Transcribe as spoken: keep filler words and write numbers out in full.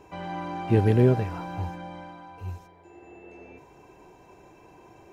夢のようだよ。